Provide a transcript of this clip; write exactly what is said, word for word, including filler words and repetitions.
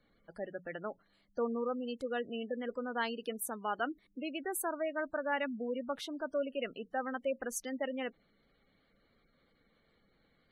കരുതപ്പെടുന്നു. തൊണ്ണൂറ് മിനിറ്റുകൾ നീണ്ടുനിൽക്കുന്നതായിരിക്കും സംവാദം. വിവിധ സർവേകൾ പ്രകാരം ഭൂരിപക്ഷം കത്തോലിക്കരും ഇത്തവണത്തെ പ്രസിഡന്റ് തെരഞ്ഞെടുപ്പ്